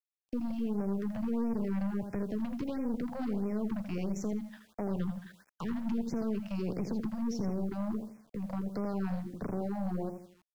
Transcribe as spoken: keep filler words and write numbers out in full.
Sí, me encantaría ir, de verdad, pero también tenían un poco de miedo porque dicen, o bueno, han dicho de que es un poco inseguro en cuanto al robo